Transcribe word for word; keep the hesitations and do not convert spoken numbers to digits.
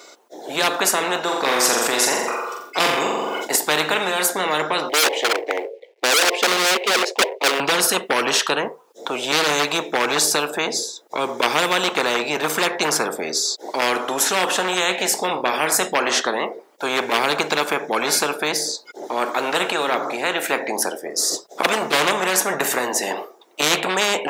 ये आपके सामने दो कर्व सरफेस हैं। अब स्फेरिकल मिरर्स में हमारे पास दो ऑप्शन होते हैं। पहला ऑप्शन ये है कि हम इसको अंदर से पॉलिश करें, तो ये रहेगी पॉलिश सरफेस और बाहर वाली कहलाएगी रिफ्लेक्टिंग सरफेस। और दूसरा ऑप्शन ये है कि इसको हम बाहर से पॉलिश करें, तो ये बाहर की तरफ है पॉलिश सरफेस और अंदर की ओर आपकी है रिफ्लेक्टिंग सरफेस। अब इन दोनों मिरर्स में डिफरेंस है। एक में